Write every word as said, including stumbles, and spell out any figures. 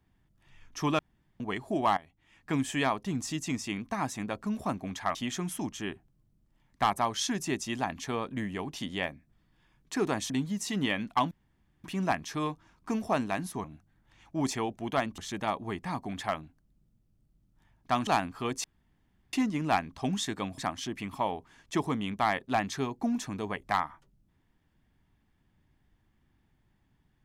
除了维护外，更需要定期进行大型的更换工程，提升素质，打造世界级缆车旅游体验。这段是二零一七年昂拼缆车更换缆索，务求不断时的伟大工程。当缆和牵引缆同时更上视频后，就会明白缆车工程的伟大。